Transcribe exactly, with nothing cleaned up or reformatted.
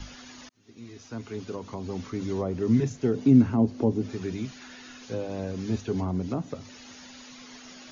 E sempre Interrock Zone preview writer, Mister In-House Positivity, uh, Mister Mohammed Nasser.